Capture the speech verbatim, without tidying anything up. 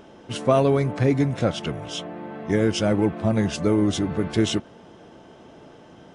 following pagan customs. Yes, I will punish those who participate.